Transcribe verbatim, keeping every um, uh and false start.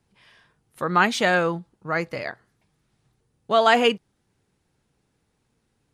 for my show right there. Well, I hate